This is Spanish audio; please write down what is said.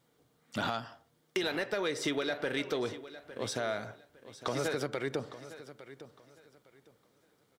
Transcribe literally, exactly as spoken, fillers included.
Ajá. Y la neta, güey, sí huele a perrito, güey. O sea... Cosas que ese perrito. Cosas que ese perrito.